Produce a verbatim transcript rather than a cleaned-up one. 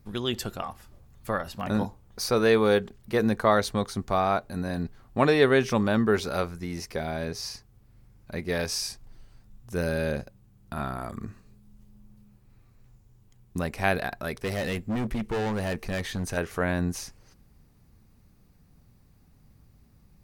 really took off for us, Michael. And so they would get in the car, smoke some pot, and then one of the original members of these guys, I guess, the um, like had like they had they knew people, they had connections, had friends.